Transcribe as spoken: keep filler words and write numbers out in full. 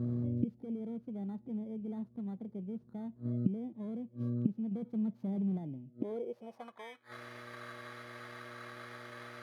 इसके लिए रोटी नाश्ते में एक गिलास टमाटर के जूस का लें और इसमें दो चम्मच शहद मिला लें और इसमें सबको